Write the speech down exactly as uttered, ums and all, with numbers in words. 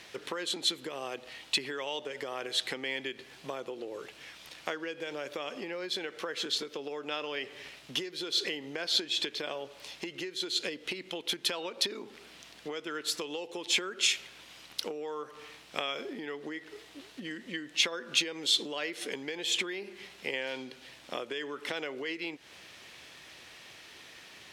the presence of God to hear all that God has commanded by the Lord. I read that and I thought, you know, isn't it precious that the Lord not only gives us a message to tell, he gives us a people to tell it to, whether it's the local church or, uh, you know, we you, you chart Jim's life and ministry, and uh, they were kind of waiting